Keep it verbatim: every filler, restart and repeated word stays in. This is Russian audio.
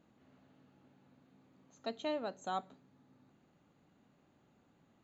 скачай whatsapp